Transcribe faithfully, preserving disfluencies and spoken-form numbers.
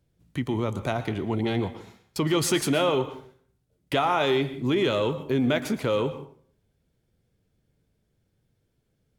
people who have the package at Winning Angle. So we go six and oh. Guy, Leo, in Mexico,